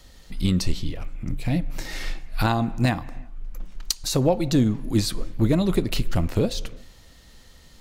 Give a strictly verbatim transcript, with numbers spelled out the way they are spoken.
into here, okay? Um, now, so what we do is we're going to look at the kick drum first.